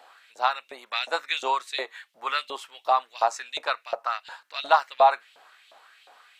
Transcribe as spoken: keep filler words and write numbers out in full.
इंसान अपनी इबादत के जोर से बुलंद उस मुकाम को हासिल नहीं कर पाता, तो अल्लाह तबारक